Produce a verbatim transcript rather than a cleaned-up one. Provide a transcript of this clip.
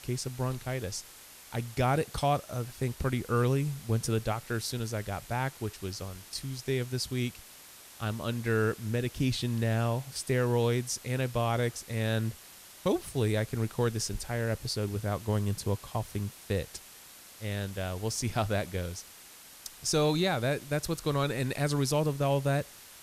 case of bronchitis. I got it caught, I think, pretty early. Went to the doctor as soon as I got back, which was on Tuesday of this week. I'm under medication now, steroids, antibiotics, and hopefully I can record this entire episode without going into a coughing fit. And uh, we'll see how that goes. So, yeah, that that's what's going on. And as a result of all that,